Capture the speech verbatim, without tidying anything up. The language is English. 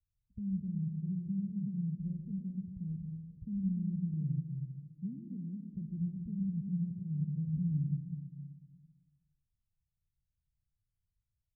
Some gas originating from the broken gas pipe terminated the year. We knew, but did not dare mention out loud what it meant.